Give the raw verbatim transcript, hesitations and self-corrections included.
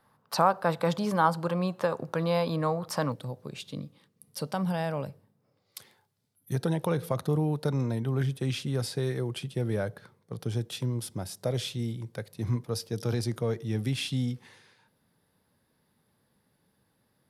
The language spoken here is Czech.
Třeba každý z nás bude mít úplně jinou cenu toho pojištění. Co tam hraje roli? Je to několik faktorů. Ten nejdůležitější asi je určitě věk, protože čím jsme starší, tak tím prostě to riziko je vyšší.